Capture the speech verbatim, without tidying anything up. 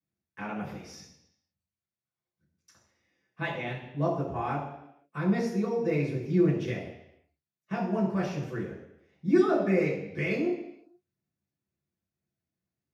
out of my face. Hi, Dan. Love the pod. I miss the old days with you and Jay. Have one question for you. You a big Bing?